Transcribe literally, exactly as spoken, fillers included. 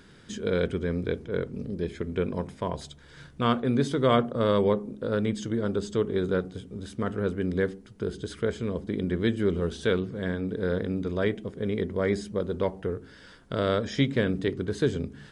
uh, to them that uh, they should not fast. Now, in this regard, uh, what uh, needs to be understood is that this, this matter has been left to the discretion of the individual herself, and uh, in the light of any advice by the doctor, uh, she can take the decision.